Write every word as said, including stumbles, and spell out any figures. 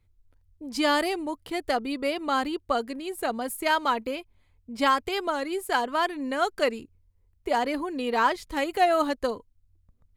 જ્યારે મુખ્ય તબીબે મારી પગની સમસ્યા માટે જાતે મારી સારવાર ન કરી ત્યારે હું નિરાશ થઈ ગયો હતો.